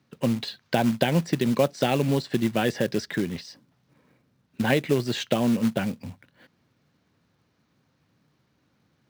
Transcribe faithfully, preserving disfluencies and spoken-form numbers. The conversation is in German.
Und dann dankt sie dem Gott Salomos für die Weisheit des Königs. Neidloses Staunen und Danken.